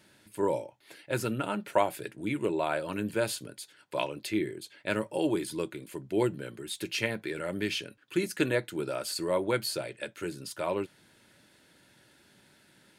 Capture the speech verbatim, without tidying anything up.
for all. As a nonprofit, we rely on investments, volunteers, and are always looking for board members to champion our mission. Please connect with us through our website at Prison Scholars.